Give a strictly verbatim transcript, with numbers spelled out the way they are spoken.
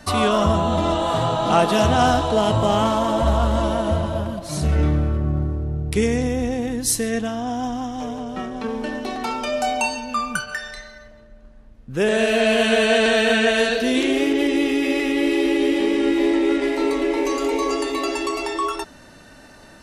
hallará la paz. ¿Qué será de ti?